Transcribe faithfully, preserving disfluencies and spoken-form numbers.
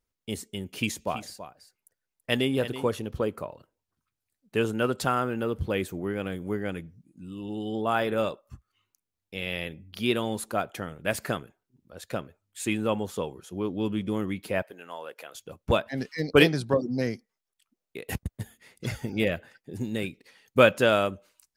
in, in key spots. Key spots. And then you have and to question the play calling. There's another time and another place where we're gonna we're gonna light up and get on Scott Turner. That's coming. That's coming. Season's almost over, so we'll we'll be doing recapping and all that kind of stuff. But and and, but and it, his brother Nate. Yeah, yeah, Nate. But uh,